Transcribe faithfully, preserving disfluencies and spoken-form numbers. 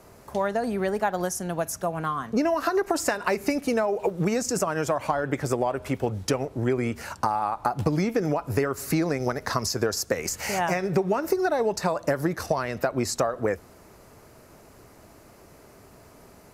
core, though? You really got to listen to what's going on. You know, one hundred percent. I think, you know, we as designers are hired because a lot of people don't really uh, believe in what they're feeling when it comes to their space. Yeah. And the one thing that I will tell every client that we start with